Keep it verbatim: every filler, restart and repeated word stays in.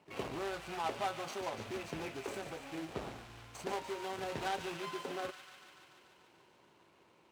Word from my part, gon' show up, bitch, nigga, sympathy. Smoking on that ganja, you can smell it.